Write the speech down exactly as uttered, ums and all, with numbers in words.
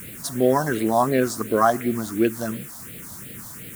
It's born as long as the bridegroom is with them.